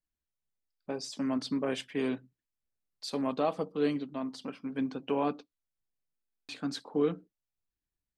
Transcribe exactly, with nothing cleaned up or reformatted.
Das heißt, wenn man zum Beispiel Sommer da verbringt und dann zum Beispiel Winter dort, ist ganz cool.